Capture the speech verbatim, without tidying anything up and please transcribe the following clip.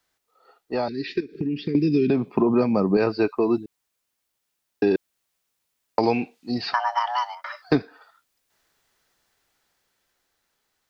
Yani işte kurumsalda da öyle bir problem var. Beyaz yaka olunca alım insan